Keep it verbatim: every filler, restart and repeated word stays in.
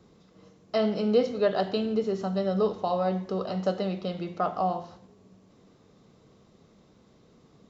and in this regard I think this is something to look forward to and something we can be proud of